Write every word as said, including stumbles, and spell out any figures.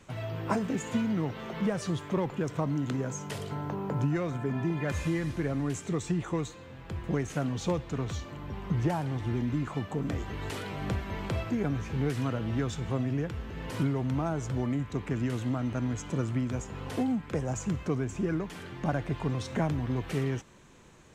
al destino y a sus propias familias. Dios bendiga siempre a nuestros hijos, pues a nosotros ya nos bendijo con ellos. Dígame si no es maravilloso, familia, lo más bonito que Dios manda a nuestras vidas, un pedacito de cielo para que conozcamos lo que es